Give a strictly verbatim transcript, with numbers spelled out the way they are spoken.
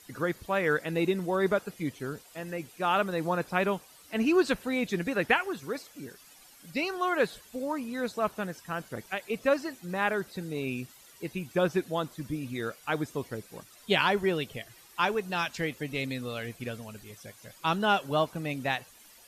a great player, and they didn't worry about the future, and they got him and they won a title, and he was a free agent to be. Like, that was riskier. Dame Lillard has four years left on his contract. I, it doesn't matter to me if he doesn't want to be here. I would still trade for him. Yeah, I really care. I would not trade for Damian Lillard if he doesn't want to be a Sixer. I'm not welcoming that